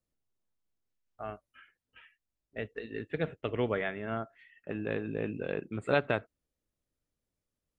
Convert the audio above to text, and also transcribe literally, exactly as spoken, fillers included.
اه الت- الفكره في التجربه، يعني انا ال- ال- ال- المساله بتاعت